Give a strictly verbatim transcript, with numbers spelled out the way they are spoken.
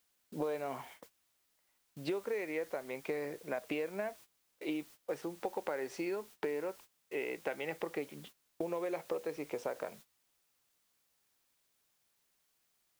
Bueno, yo creería también que la pierna, y pues un poco parecido, pero eh, también es porque uno ve las prótesis que sacan.